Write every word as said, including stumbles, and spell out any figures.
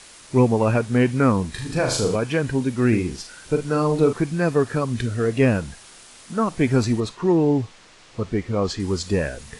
Romola had made known to Tessa by gentle degrees that Naldo could never come to her again, not because he was cruel, but because he was dead.